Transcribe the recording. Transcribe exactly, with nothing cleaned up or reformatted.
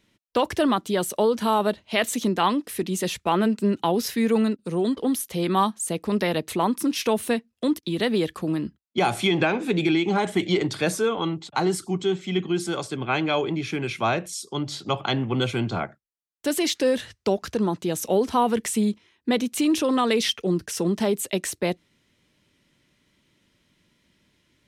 Doktor Matthias Oldhaver, herzlichen Dank für diese spannenden Ausführungen rund ums Thema sekundäre Pflanzenstoffe und ihre Wirkungen. Ja, vielen Dank für die Gelegenheit, für Ihr Interesse und alles Gute. Viele Grüße aus dem Rheingau in die schöne Schweiz und noch einen wunderschönen Tag. Das ist der Doktor Matthias Oldhaver, Medizinjournalist und Gesundheitsexperte.